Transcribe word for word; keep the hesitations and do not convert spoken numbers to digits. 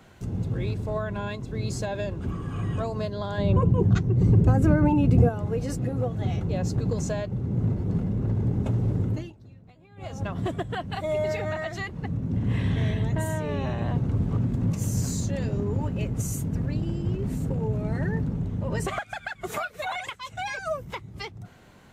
three four nine three seven Roman line. That's where we need to go. We just Googled it. Yes, Google said. Thank you. And here it is. No. Could you imagine? Okay, let's see. So it's three, four. What was that?